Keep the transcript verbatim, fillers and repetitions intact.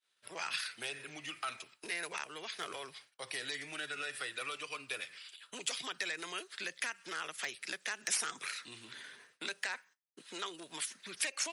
waaw mais mujjul antu. nee na waaw lu wax na loolu. ok léegi mu ne da lay fay da la joxoon délai. mu jox ma délai na ma le quatre naa la fay le quatre décembre. le quatre nangu ma fekk foofu